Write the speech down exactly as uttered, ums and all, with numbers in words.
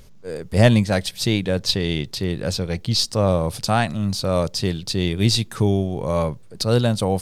øh, behandlingsaktiviteter, til, til altså registre og fortegnelser, til, til risiko og tredjelandsoverførsel